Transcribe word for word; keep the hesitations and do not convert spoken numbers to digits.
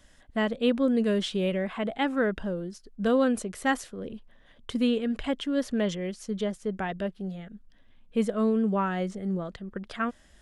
that able negotiator had ever opposed, though unsuccessfully, to the impetuous measures suggested by Buckingham, his own wise and well-tempered counsellor.